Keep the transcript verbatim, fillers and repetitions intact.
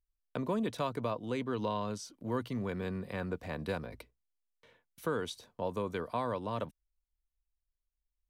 I'm going to talk about labor laws, working women, and the pandemic. First, although there are a lot of